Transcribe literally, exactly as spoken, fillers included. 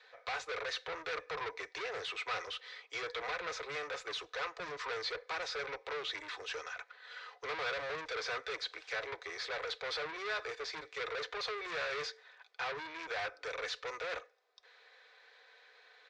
capaz de responder por lo que tiene en sus manos y de tomar las riendas de su campo de influencia para hacerlo producir y funcionar. Una manera muy interesante de explicar lo que es la responsabilidad, es decir, que responsabilidad es habilidad de responder.